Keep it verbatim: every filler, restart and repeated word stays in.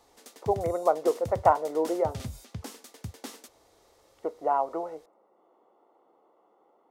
พรุ่งนี้เป็นวันหยุดราชการรู้หรือยังหยุดยาวด้วย